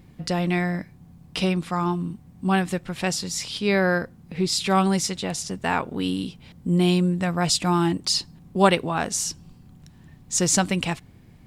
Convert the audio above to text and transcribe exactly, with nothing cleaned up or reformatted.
Diner came from one of the professors here who strongly suggested that we name the restaurant what it was. So something cafe.